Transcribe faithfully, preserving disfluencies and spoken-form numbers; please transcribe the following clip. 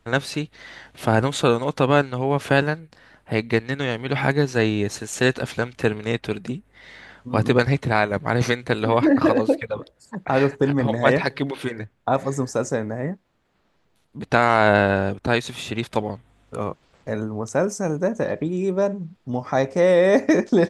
نفسي. فهنوصل لنقطة بقى ان هو فعلا هيتجننوا يعملوا حاجة زي سلسلة افلام ترمينيتور دي، وهتبقى نهاية العالم. عارف انت اللي هو احنا خلاص كده بقى. عارف فيلم هم النهاية؟ اتحكموا فينا. عارف قصدي مسلسل النهاية؟ بتاع بتاع يوسف الشريف طبعا. اه. المسلسل ده تقريبا محاكاة